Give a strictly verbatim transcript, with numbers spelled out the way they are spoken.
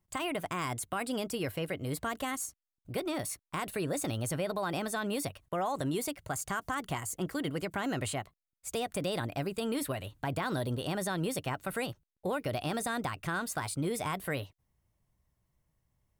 Tired of ads barging into your favorite news podcasts? Good news. Ad-free listening is available on Amazon Music for all the music plus top podcasts included with your Prime membership. Stay up to date on everything newsworthy by downloading the Amazon Music app for free or go to amazon dot com slash news ad free.